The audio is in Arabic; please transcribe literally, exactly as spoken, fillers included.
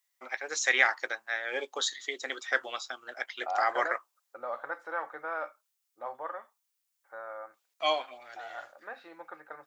من الأكلات السريعة كده غير الكشري، في إيه تاني بتحبه مثلا من الأكل بتاع بره؟ لو أكلات سريعة وكده، لو بره ف اه يعني ماشي، ممكن نتكلم